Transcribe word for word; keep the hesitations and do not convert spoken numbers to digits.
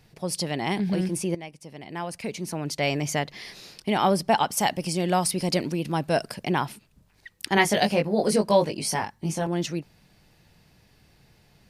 positive in it, mm-hmm. or you can see the negative in it. And I was coaching someone today and they said, you know, I was a bit upset because, you know, last week I didn't read my book enough. And I said, okay, but what was your goal that you set? And he said, I wanted to read.